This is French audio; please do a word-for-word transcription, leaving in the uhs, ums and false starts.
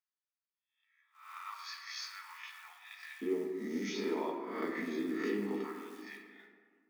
Donc, Lucera a accusé de crime contre l'humanité.